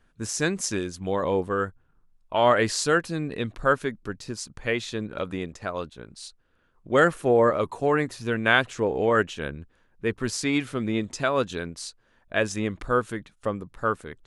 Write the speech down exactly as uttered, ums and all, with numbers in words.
The senses, moreover, are a certain imperfect participation of the intelligence. Wherefore, according to their natural origin, they proceed from the intelligence as the imperfect from the perfect.